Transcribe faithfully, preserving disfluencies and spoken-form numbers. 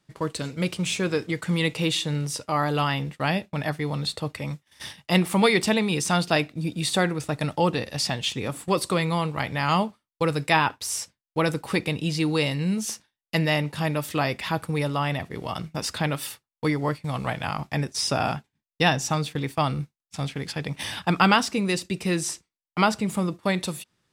important, making sure that your communications are aligned, right? When everyone is talking. And from what you're telling me, it sounds like you, you started with like an audit, essentially, of what's going on right now. What are the gaps? What are the quick and easy wins? And then kind of like, how can we align everyone? That's kind of what you're working on right now. And it's, uh, yeah, it sounds really fun. It sounds really exciting. I'm, I'm asking this because I'm asking from the point of